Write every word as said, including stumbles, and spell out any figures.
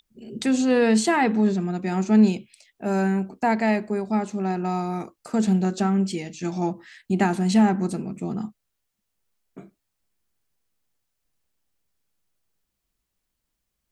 就是下一步是什么呢？比方说你，嗯、大概规划出来了课程的章节之后，你打算下一步怎么做呢？